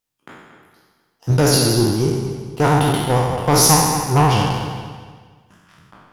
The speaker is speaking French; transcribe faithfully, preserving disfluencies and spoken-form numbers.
Impasse du Saunier, quarante-trois, trois cents Langeais